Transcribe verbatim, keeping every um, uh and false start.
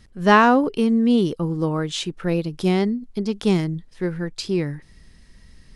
Thou in me, O Lord, she prayed again and again through her tear.